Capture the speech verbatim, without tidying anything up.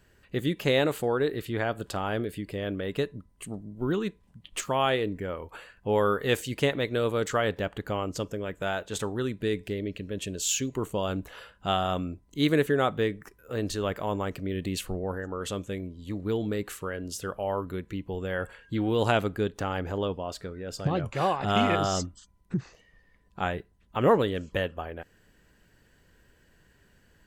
If you can afford it, if you have the time, if you can make it, really try and go. Or if you can't make Nova, try Adepticon, something like that. Just a really big gaming convention is super fun. Um, even if you're not big into like online communities for Warhammer or something, you will make friends. There are good people there. You will have a good time. Hello, Bosco. Yes, I My know. My God, um, he is. I, I'm normally in bed by now.